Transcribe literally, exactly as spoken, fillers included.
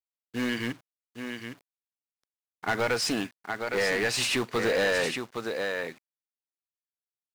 Uhum, uhum. Agora sim, agora é, sim. Já assistiu o Poder... É, já assistiu o Poder... É...